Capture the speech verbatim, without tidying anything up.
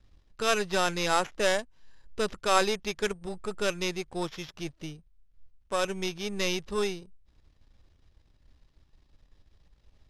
घर जाने आस्तै तत्काली टिकट बुक करने दी कोशश कीती पर मिगी नेईं थ्होई।